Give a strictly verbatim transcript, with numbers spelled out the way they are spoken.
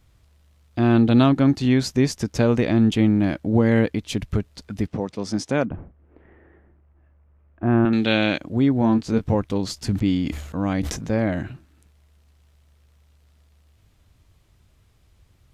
And now I'm going to use this to tell the engine where it should put the portals instead. And uh, we want the portals to be right there.